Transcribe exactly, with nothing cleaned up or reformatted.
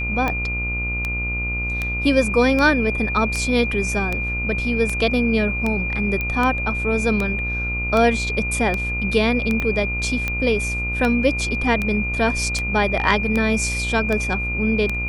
But he was going on with an obstinate resolve, but he was getting near home, and the thought of Rosamond urged itself again into that chief place from which it had been thrust by the agonized struggles of wounded